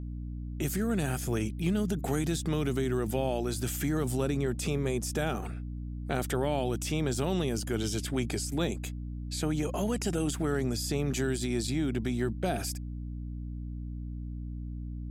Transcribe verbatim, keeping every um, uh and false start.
If you're an athlete, you know the greatest motivator of all is the fear of letting your teammates down. After all, a team is only as good as its weakest link, so you owe it to those wearing the same jersey as you to be your best